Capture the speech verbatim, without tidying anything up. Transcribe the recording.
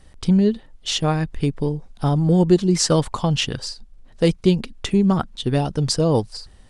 Timid, shy people are morbidly self-conscious. They think too much about themselves.